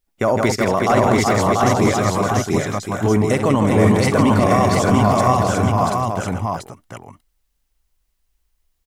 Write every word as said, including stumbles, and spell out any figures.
ja opiskella aiheesta. Luin ekonomilehdistä Mika Aaltosen haastattelun.